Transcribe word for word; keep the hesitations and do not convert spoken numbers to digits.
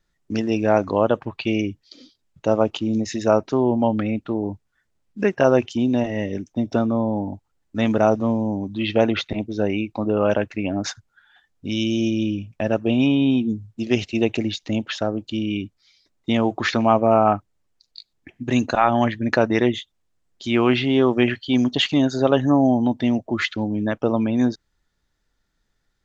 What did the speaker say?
me ligar agora, porque eu tava aqui nesse exato momento, deitado aqui, né, tentando lembrar do, dos velhos tempos aí, quando eu era criança. E era bem divertido aqueles tempos, sabe, que eu costumava brincar umas brincadeiras que hoje eu vejo que muitas crianças elas não, não têm o costume, né? Pelo menos